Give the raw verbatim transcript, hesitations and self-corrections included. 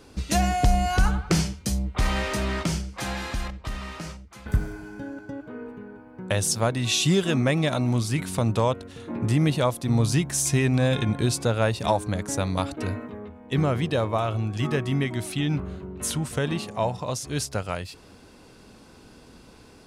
Yeah. Es war die schiere Menge an Musik von dort, die mich auf die Musikszene in Österreich aufmerksam machte. Immer wieder waren Lieder, die mir gefielen, zufällig auch aus Österreich.